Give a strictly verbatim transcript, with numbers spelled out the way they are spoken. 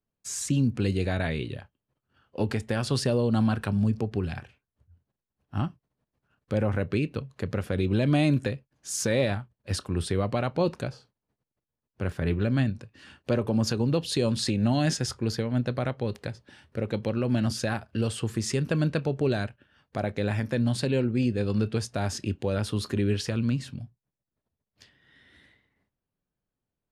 simple llegar a ella o que esté asociado a una marca muy popular. ¿Ah? Pero repito, que preferiblemente sea exclusiva para podcast. Preferiblemente. Pero como segunda opción, si no es exclusivamente para podcast, pero que por lo menos sea lo suficientemente popular para que la gente no se le olvide dónde tú estás y pueda suscribirse al mismo.